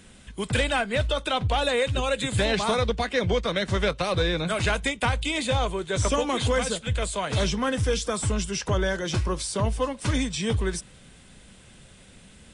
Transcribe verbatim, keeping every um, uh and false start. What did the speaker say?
O treinamento atrapalha ele na hora de Tem fumar. A história do Pacaembu também, que foi vetado aí, né? Não, já tem, tá aqui já, vou daqui a Só pouco uma coisa, mais explicações. As manifestações dos colegas de profissão foram que foi ridículo, eles